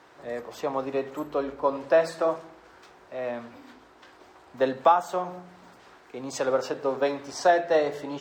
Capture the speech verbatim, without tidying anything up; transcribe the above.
eh, possiamo dire tutto il contesto eh, del passo, che inizia al versetto ventisette e finisce